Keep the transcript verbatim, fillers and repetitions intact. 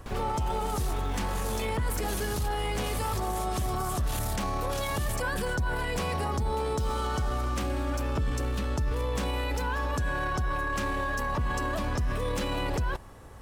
Не рассказывай никому, не рассказывай никому, никому, никому.